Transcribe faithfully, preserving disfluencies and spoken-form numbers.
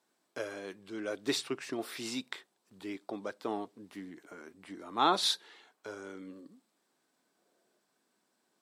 euh, de la destruction physique des combattants du, euh, du Hamas, euh,